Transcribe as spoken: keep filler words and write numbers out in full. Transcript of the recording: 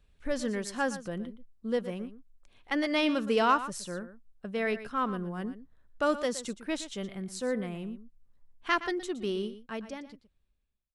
prisoner's husband, living, and the name of the officer, a very common one, both as to Christian and surname, happened to be identical.